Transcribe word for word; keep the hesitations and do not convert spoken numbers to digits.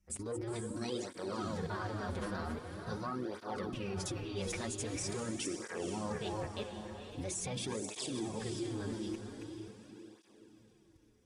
Slowly laid along the bottom of the phone, along with what appears to be a custom Stormtrooper wallpaper. It, the Szechuan Q presumably